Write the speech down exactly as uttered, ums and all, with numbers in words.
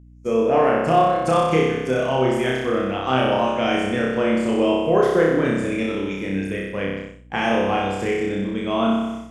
So, all right, Tom, Tom Kakert, uh, always the expert on the Iowa Hawkeyes, and they're playing so well. Four straight wins at the end of the weekend as they play at Ohio State, and then moving on